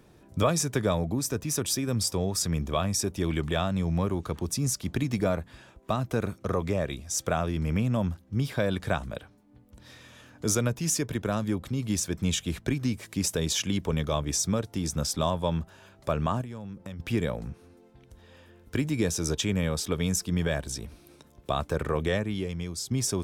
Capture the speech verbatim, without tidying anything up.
dvajsetega avgusta tisoč sedemsto osemindvajset je v Ljubljani umrl kapucinski pridigar pater Rogeri s pravim imenom Mihael Kramer. Za natis je pripravil knjigi svetniških pridig, ki sta izšli po njegovi smrti z naslovom Palmarium Empireum. Pridige se začenjajo s slovenskimi verzi. Pater Rogeri je imel smisel